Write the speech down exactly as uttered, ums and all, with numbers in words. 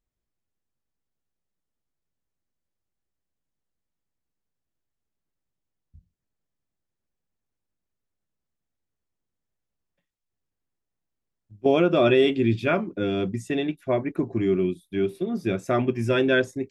Bu arada araya gireceğim. Ee, bir senelik fabrika kuruyoruz diyorsunuz ya. Sen bu dizayn dersini